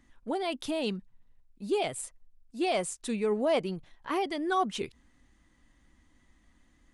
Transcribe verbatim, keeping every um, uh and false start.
When I came, yes, yes, to your wedding, I had an object.